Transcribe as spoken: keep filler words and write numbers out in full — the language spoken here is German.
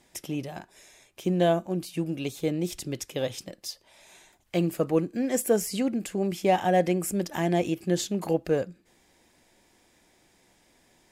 Mitglieder, Kinder und Jugendliche nicht mitgerechnet. Eng verbunden ist das Judentum hier allerdings mit einer ethnischen Gruppe.